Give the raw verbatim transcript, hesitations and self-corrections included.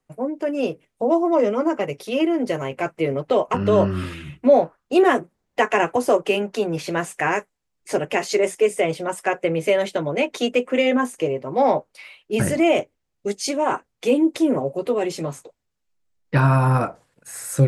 本当に、ほぼほぼ世の中で消えるんじゃないかっていうのと、あと、もう今だからこそ現金にしますか、そのキャッシュレス決済にしますかって店の人もね、聞いてくれますけれども、いずれ、うちは現金はお断りしますと。いやー、そ